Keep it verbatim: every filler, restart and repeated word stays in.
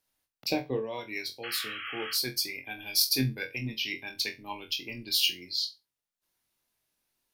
Takoradi is also a port city and has timber, energy and technology industries.